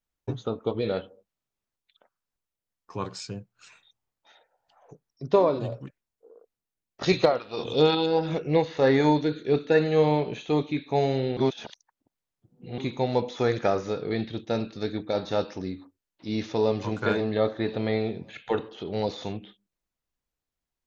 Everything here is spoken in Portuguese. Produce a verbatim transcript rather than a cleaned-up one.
Questão de combinar. Claro que sim. Então, E, olha, Ricardo, eh, não sei, eu, de- eu tenho, estou aqui com, aqui com uma pessoa em casa. Eu, entretanto, daqui a bocado já te ligo e falamos um ok, bocadinho melhor. Queria também expor-te um assunto.